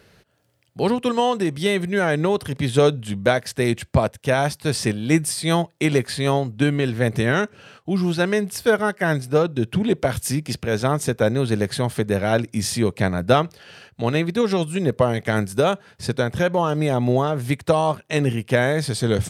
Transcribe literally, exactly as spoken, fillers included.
Bonjour tout le monde et bienvenue à un autre épisode du Backstage Podcast. C'est l'édition élection deux mille vingt et un où je vous amène différents candidats de tous les partis qui se présentent cette année aux élections fédérales ici au Canada. Mon invité aujourd'hui n'est pas un candidat, c'est un très bon ami à moi, Victor Henriquez. C'est le